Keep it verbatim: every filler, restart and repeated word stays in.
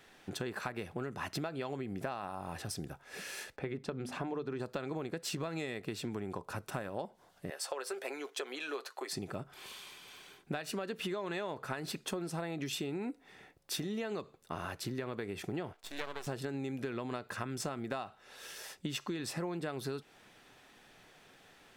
저희 가게 오늘 마지막 영업입니다 하셨습니다. 백이 점 삼으로 들으셨다는 거 보니까 지방에 계신 분인 것 같아요. 예, 서울에서는 백육 점 일로 듣고 있으니까. 날씨마저 비가 오네요. 간식촌 사랑해 주신 진량읍, 아 진량읍에 계시군요. 진량읍에 사시는 님들 너무나 감사합니다. 이십구 일 새로운 장소에서